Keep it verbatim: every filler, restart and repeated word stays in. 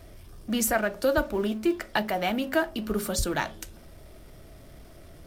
Vicerector de Polític, Acadèmica i Professorat.